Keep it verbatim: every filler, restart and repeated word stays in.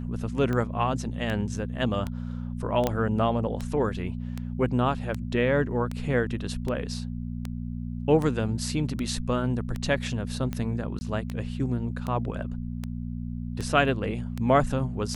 with a litter of odds and ends that Emma, for all her nominal authority, would not have dared or cared to displace. Over them seemed to be spun the protection of something that was like a human cobweb. Decidedly, Martha was